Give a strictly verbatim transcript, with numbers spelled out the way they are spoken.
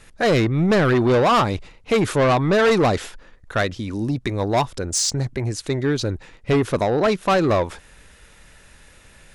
"Hey, marry will I! Hey for a merry life!" cried he, leaping aloft and snapping his fingers, and "Hey for the life I love!"